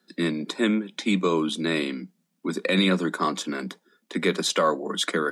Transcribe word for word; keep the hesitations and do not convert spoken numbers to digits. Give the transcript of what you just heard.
in Tim Tebow's name with any other consonant to get a Star Wars character.